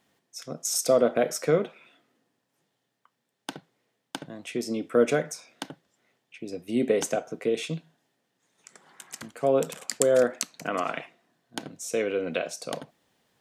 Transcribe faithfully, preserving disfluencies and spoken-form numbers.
So let's start up Xcode and choose a new project. Choose a view-based application and call it Where Am I? And save it in the desktop.